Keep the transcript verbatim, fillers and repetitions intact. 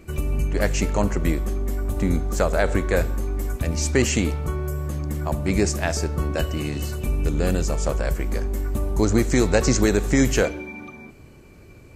to actually contribute to South Africa, and especially our biggest asset, that is the learners of South Africa, because we feel that is where the future